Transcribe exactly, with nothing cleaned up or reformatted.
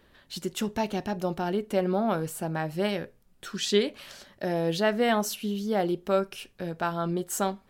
J'étais toujours pas capable d'en parler tellement euh, ça m'avait touchée. Euh, j'avais un suivi à l'époque euh, par un médecin